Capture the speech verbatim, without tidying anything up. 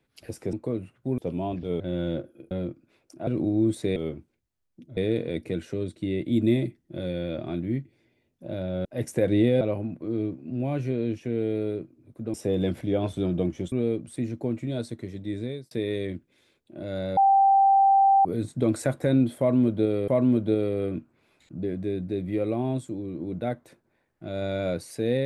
Est-ce que c'est une cause pour justement de euh, euh, ou c'est euh, et, euh, quelque chose qui est inné euh, en lui, euh, extérieur? Alors, euh, moi, je, je, donc, c'est l'influence. Donc, donc, je- euh, si je continue à ce que je disais, c'est euh, donc certaines formes de, formes de, de, de, de violence ou, ou d'actes, euh, c'est